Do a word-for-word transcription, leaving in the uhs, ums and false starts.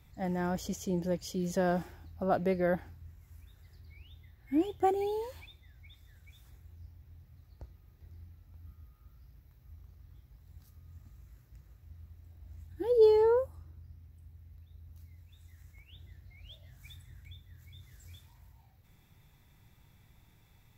And now she seems like she's uh, a lot bigger. Hi, buddy. Hi, you.